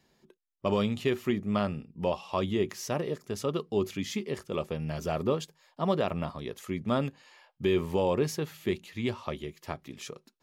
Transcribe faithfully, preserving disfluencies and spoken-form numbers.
و با اینکه فریدمن با هایک سر اقتصاد اتریشی اختلاف نظر داشت، اما در نهایت فریدمن به وارث فکری هایک تبدیل شد.